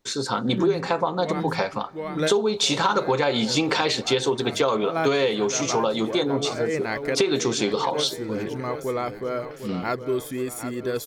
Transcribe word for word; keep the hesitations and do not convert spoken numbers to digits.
市场，你不愿意开放，那就不开放。周围其他的国家已经开始接受这个教育了，对，有需求了，有电动汽车，这个就是一个好事。嗯